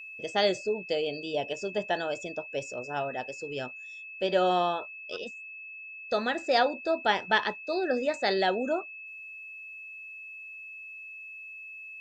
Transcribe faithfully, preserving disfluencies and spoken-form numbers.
Te sale el subte hoy en día, que el subte está a novecientos pesos ahora, que subió. Pero es tomarse auto, pa- va a todos los días al laburo.